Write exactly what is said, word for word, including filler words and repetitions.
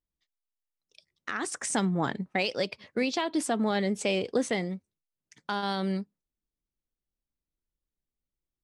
ask someone, right? Like reach out to someone and say, listen, um,